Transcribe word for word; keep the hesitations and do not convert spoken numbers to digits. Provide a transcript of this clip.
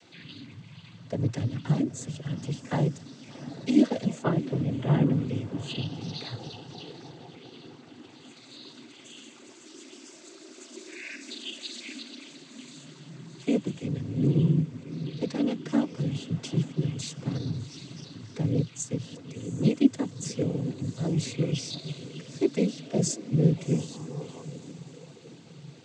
damit deine Einzigartigkeit ihre Entfaltung in deinem Leben finden kann. Wir beginnen nun mit einer körperlichen tiefen Entspannung, damit sich die Meditation am Schluss für dich bestmöglich